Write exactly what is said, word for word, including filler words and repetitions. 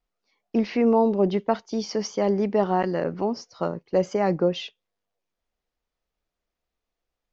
Il fut membre du Parti social-libéral, Venstre, classé à gauche.